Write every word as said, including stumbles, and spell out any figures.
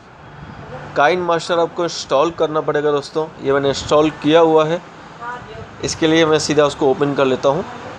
KineMaster आपको install करना पड़ेगा दोस्तों। ये मैंने इंस्टॉल किया हुआ है। इसके लिए मैं सीधा उसको ओपन कर लेता हूँ।